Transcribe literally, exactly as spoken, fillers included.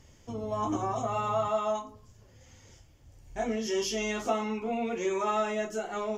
الله همج شيخا بو رواية أو